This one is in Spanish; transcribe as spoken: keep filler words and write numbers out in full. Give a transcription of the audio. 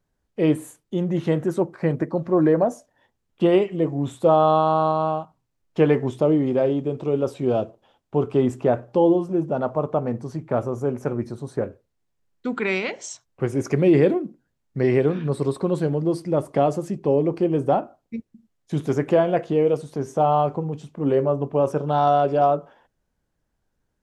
Es indigentes o gente con problemas que le gusta, que le gusta vivir ahí dentro de la ciudad, porque es que a todos les dan apartamentos y casas del servicio social. ¿Tú crees? Pues es que me dijeron, me dijeron, nosotros conocemos los, las casas y todo lo que les da. Sí. Si usted se queda en la quiebra, si usted está con muchos problemas, no puede hacer nada, ya